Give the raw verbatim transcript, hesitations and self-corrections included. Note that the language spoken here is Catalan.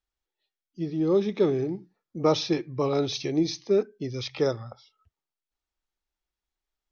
Ideològicament va ser valencianista i d'esquerres.